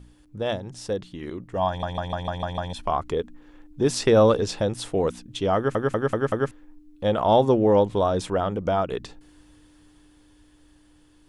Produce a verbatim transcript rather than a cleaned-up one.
"Then," said Hugh, drawing his pocket, "this hill is henceforth geography, and all the world lies round about it."